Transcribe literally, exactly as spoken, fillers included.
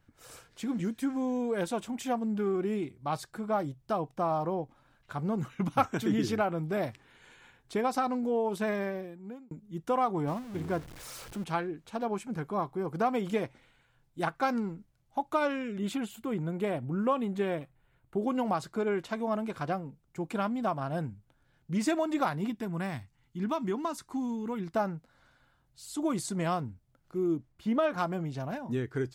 지금 유튜브에서 청취자분들이 마스크가 있다 없다로 갑론을박 중이시라는데 제가 사는 곳에는 있더라고요. 그러니까 좀 잘 찾아보시면 될 것 같고요. 그다음에 이게 약간 헛갈리실 수도 있는 게 물론 이제 보건용 마스크를 착용하는 게 가장 좋긴 합니다만은 미세먼지가 아니기 때문에 일반 면 마스크로 일단 쓰고 있으면 그 비말 감염이잖아요. 예, 그렇죠.